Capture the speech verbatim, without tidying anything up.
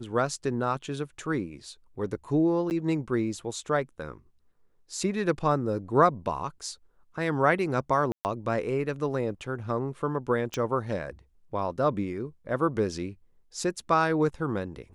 rest in notches of trees where the cool evening breeze will strike them. Seated upon the grub box, I am writing up our log by aid of the lantern hung from a branch overhead, while W, ever busy, sits by with her mending.